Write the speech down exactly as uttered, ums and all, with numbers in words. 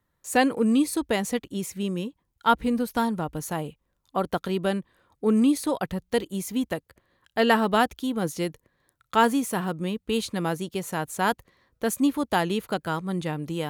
سنہ انیس سو پینسٹھ عیسوی میں آپ ہندوستان واپس آئے اور تقریباً انیس سو اتھتر عیسوی تک الہ آباد کی مسجد قاضی صٰحب میں پیش نمازی کے ساتھ ساتھ تصنیف و تالیف کا کام انجام دیا ۔